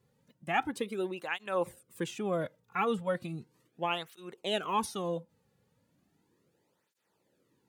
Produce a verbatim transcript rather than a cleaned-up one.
that particular week, I know f- for sure I was working wine and food and also